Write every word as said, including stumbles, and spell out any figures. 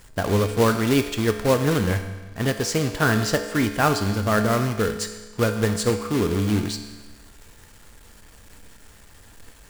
that will afford relief to your poor milliner, and at the same time set free thousands of our darling birds who have been so cruelly used.